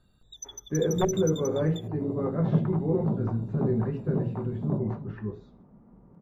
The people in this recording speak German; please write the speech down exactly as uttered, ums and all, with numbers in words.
Der Ermittler überreicht dem überraschten Wohnungsbesitzer den richterlichen Durchsuchungsbeschluss.